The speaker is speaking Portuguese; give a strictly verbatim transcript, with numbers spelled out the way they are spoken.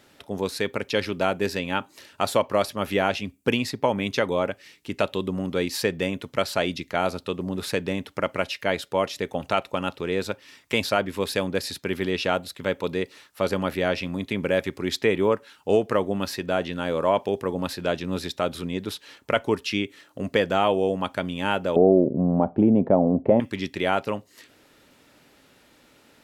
com você para te ajudar a desenhar a sua próxima viagem, principalmente agora que está todo mundo aí sedento para sair de casa, todo mundo sedento para praticar esporte, ter contato com a natureza. Quem sabe você é um desses privilegiados que vai poder fazer uma viagem muito em breve para o exterior ou para alguma cidade na Europa ou para alguma cidade nos Estados Unidos para curtir um pedal ou uma caminhada ou uma clínica, um camp de triatlon.